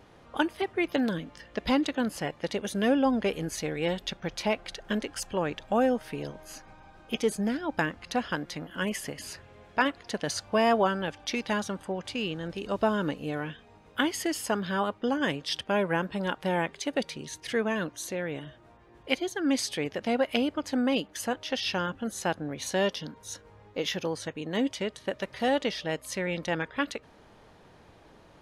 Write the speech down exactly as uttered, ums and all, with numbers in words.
On February the ninth, the Pentagon said that it was no longer in Syria to protect and exploit oil fields. It is now back to hunting ISIS, back to the square one of two thousand fourteen and the Obama era. ISIS somehow obliged by ramping up their activities throughout Syria. It is a mystery that they were able to make such a sharp and sudden resurgence. It should also be noted that the Kurdish-led Syrian Democratic